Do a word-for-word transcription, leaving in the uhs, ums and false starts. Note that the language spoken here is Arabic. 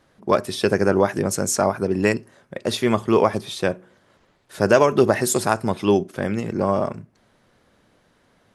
وقت الشتاء كده لوحدي مثلا الساعة واحدة بالليل، ما يبقاش في مخلوق واحد في الشارع. فده برضو بحسه ساعات مطلوب، فاهمني اللي هو